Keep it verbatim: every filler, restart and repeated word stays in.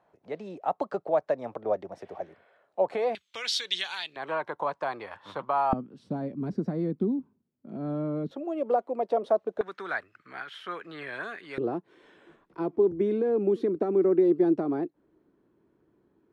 Jadi apa kekuatan yang perlu ada masa tu, Halim? Okey, persediaan adalah kekuatan dia. Hmm. Sebab saya, masa saya tu uh, semuanya berlaku macam satu kebetulan. Maksudnya ialah apabila musim pertama Roda Impian tamat,